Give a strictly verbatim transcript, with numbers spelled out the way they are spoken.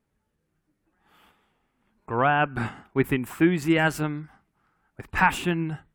Grab with enthusiasm, with passion,